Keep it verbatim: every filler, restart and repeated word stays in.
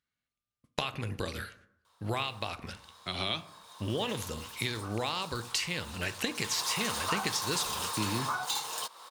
Bachman brother, Rob Bachman. Uh-huh. One of them, either Rob or Tim, and I think it's Tim. I think it's this one. Mm-hmm.